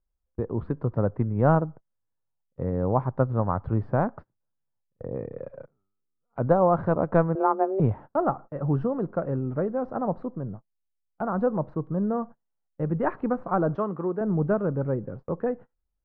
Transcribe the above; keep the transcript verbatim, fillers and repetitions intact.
وستة وتلاتين يارد، اه واحد تاتشداون مع تري ساكس. اه اداء اخر كان من لعبه منيح. هلا هجوم الك... الرايدرز انا مبسوط منه، انا عن جد مبسوط منه. اه بدي احكي بس على جون جرودن مدرب الرايدرز. اوكي